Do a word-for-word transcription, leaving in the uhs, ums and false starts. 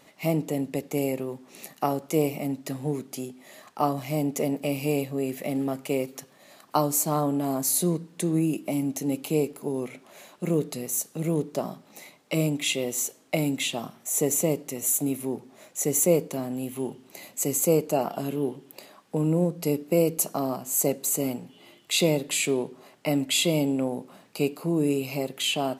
hent en peteru, au te en tehuti, au hent en ehehuiv en maket, au sauna sutui en nekekur, rutes, ruta, anxious, anxia, sesetes nivu, seseta nivu, seseta aru, unu te pet a sepsen, xerkshu, em xenu, ke kui herkshat,